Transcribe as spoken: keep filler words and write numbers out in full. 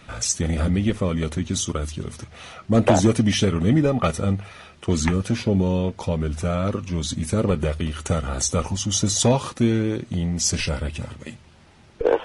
هست، یعنی همه فعالیتایی که صورت گرفته. من توضیحات بیشتر رو نمیدم، قطعا توضیحات شما کاملتر، جزئی‌تر و دقیق‌تر هست در خصوص ساخت این سه شهرک اربعین.